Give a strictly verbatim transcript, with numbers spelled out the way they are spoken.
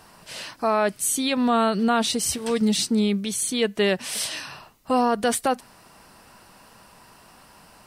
Тема нашей сегодняшней беседы достаточно